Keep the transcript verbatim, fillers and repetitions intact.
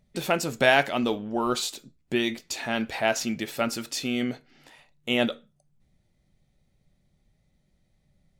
defensive back on the worst Big Ten passing defensive team, and